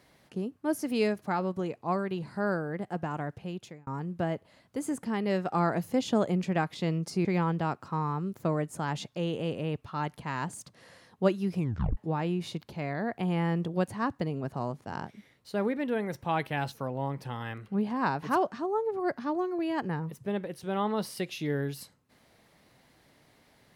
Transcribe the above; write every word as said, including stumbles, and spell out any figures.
Okay. Most of you have probably already heard about our Patreon, but this is kind of our official introduction to patreon.com forward slash AAA podcast, what you can, why you should care, and what's happening with all of that. So we've been doing this podcast for a long time. We have. It's, how how long have we, how long are we at now? It's been a, it's been almost six years.